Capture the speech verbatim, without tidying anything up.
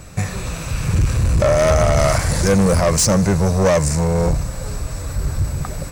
Uh, then we have some people who have uh,